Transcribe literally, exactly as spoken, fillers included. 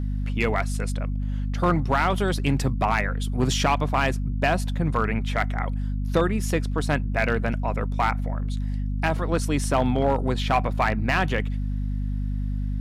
P O S system. Turn browsers into buyers with Shopify's best converting checkout, thirty-six percent better than other platforms. Effortlessly sell more with Shopify Magic.